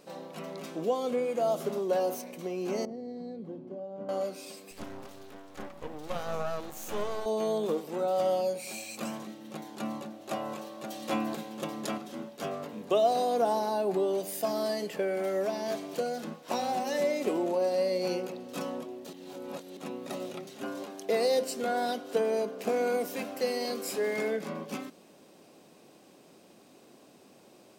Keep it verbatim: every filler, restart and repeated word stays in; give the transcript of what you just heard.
wandered off and left me in the dust. Now I'm full of rust, but I will find her at the hideaway. It's not the perfect answer,